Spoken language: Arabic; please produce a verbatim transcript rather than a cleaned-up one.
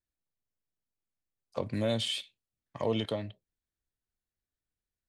طب ماشي، هقول لك انا.